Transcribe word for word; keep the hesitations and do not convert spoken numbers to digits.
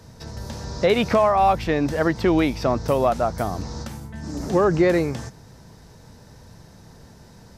eighty car auctions every two weeks on tow lot dot com. We're getting